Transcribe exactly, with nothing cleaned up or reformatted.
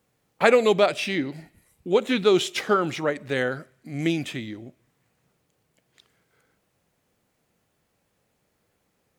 I don't know about you. What do those terms right there mean to you?